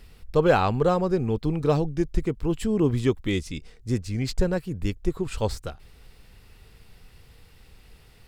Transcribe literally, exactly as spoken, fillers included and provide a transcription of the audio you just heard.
তবে আমরা আমাদের নতুন গ্রাহকদের থেকে প্রচুর অভিযোগ পেয়েছি যে জিনিসটা নাকি দেখতে খুব সস্তা।